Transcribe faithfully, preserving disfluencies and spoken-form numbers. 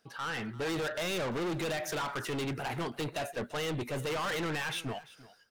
time. They're either A, a really good exit opportunity, but I don't think that's their plan because they are international.